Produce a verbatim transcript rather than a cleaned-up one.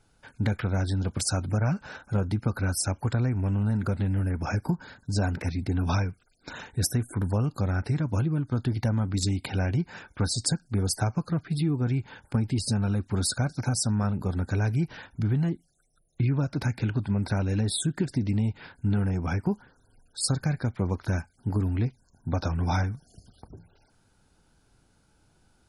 Doctor Rajendra Prasad Baral र दीपक राज सापकोटालाई मनोनयन गर्ने निर्णय भएको जानकारी दिनुभयो। यस्तै फुटबल, कराते र भलिबल प्रतियोगितामा विजयी खेलाड़ी, प्रशिक्षक, व्यवस्थापक र फिजियो गरी पैंतीस जनालाई पुरस्कार तथा सम्मान गर्नका लागि विभिन्न युवा तथा खेलकुद मन्त्रालयलाई स्वीकृति दिने निर्णय भएको सरकारका प्रवक्ता गुरूङले बताउनुभयो।